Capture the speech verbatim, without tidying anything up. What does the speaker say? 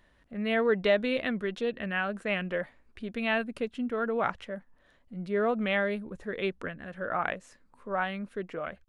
And there were Debbie and Bridget and Alexander, peeping out of the kitchen door to watch her, and dear old Mary with her apron at her eyes, crying for joy.